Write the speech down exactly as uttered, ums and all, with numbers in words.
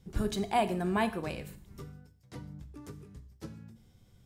Poach an egg in the microwave.